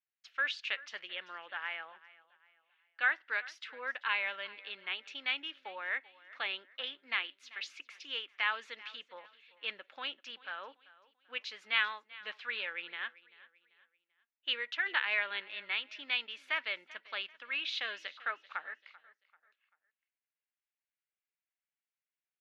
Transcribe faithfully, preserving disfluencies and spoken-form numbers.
first trip to the Emerald Isle. Garth Brooks toured Ireland in nineteen ninety-four, playing eight nights for sixty-eight thousand people in the Point Depot, which is now the Three Arena. He returned to Ireland in nineteen ninety-seven to play three shows at Croke Park.